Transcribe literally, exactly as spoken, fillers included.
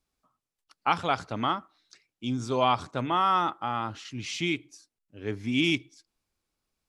אחלה החתמה. אם זו ההחתמה השלישית, רביעית,